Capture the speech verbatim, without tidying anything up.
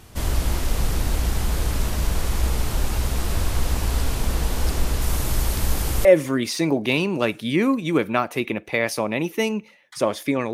Every single game, like you, you have not taken a pass on anything. So I was feeling a